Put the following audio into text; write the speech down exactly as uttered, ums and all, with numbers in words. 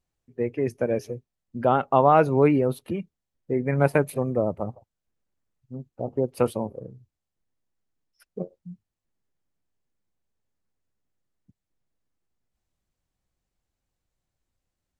देखे इस तरह से। गा आवाज वही है उसकी। एक दिन मैं शायद सुन रहा था। हम्म, काफी अच्छा सॉन्ग है।